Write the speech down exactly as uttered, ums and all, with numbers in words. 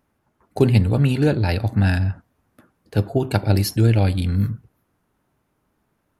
คุณเห็นว่ามีเลือดไหลออกมา เธอพูดกับอลิซด้วยรอยยิ้ม